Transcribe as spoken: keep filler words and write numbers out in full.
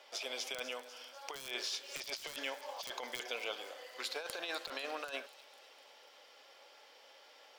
Que en este año, pues, este sueño se convierte en realidad. Usted ha tenido también una